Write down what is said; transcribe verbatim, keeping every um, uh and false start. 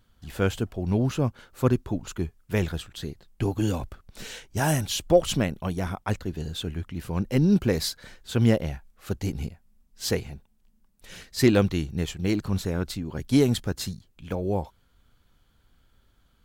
De første prognoser for det polske valgresultat dukkede op. Jeg er en sportsmand, og jeg har aldrig været så lykkelig for en anden plads, som jeg er for den her, sagde han. Selvom det nationalkonservative regeringsparti lover